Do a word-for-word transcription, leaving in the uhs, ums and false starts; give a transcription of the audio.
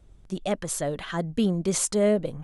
The episode had been disturbing.